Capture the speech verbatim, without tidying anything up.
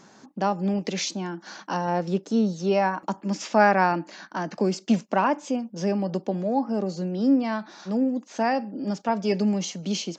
Да, внутрішня, е, в якій є атмосфера е, такої співпраці, взаємодопомоги, розуміння. Ну, це насправді я думаю, що більшість